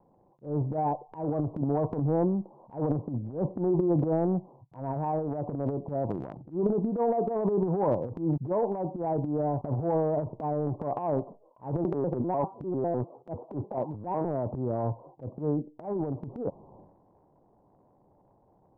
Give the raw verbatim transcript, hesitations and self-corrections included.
is that I want to see more from him. I want to see this movie again, and I highly recommend it to everyone. Even if you don't like elevated horror, if you don't like the idea of horror aspiring for art, I think this is not that's just that genre appeal that everyone should see it.